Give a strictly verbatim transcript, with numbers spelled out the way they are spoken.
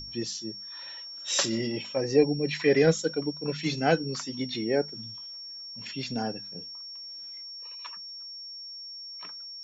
ver se, se fazia alguma diferença. Acabou que eu não fiz nada, não segui dieta, não, não fiz nada, cara.